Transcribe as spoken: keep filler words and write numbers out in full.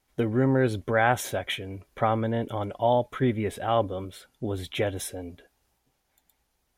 The Rumours brass section, prominent on all previous albums, was jettisoned.